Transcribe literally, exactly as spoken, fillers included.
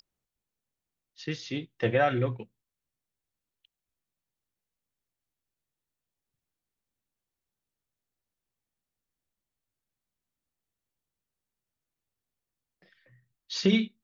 Sí, sí, te quedas loco. Sí,